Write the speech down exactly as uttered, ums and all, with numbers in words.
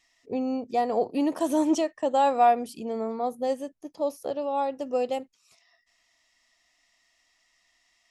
Ün, yani o ünü kazanacak kadar vermiş. İnanılmaz lezzetli tostları vardı. Böyle